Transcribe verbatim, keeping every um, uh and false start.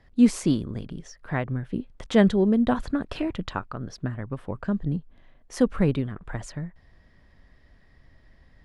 "You see, ladies," cried Murphy, "the gentlewoman doth not care to talk on this matter before company, so pray do not press her."